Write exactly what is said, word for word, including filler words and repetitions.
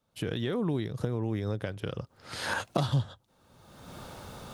觉得也有露营，很有露营的感觉了啊。